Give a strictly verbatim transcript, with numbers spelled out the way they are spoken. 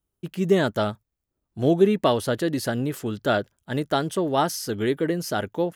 की कितें आतां? मोगरीं पावसाच्या दिसांनी फुलतात आनी तांचो वास सगळेकडेन सारको